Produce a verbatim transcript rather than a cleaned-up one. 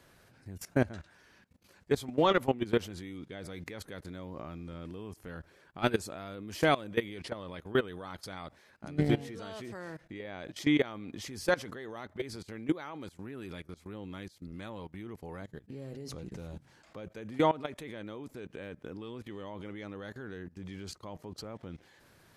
There's some wonderful musicians who you guys, I guess, got to know on uh, Lilith Fair. On this, uh, Michelle Indegiacello, like, really rocks out. On the yeah, she's love on. She, her. Yeah, she um she's such a great rock bassist. Her new album is really like this real nice, mellow, beautiful record. Yeah, it is but, beautiful. Uh, but uh, did you all like take an oath at, at, at Lilith? You were all going to be on the record, or did you just call folks up and?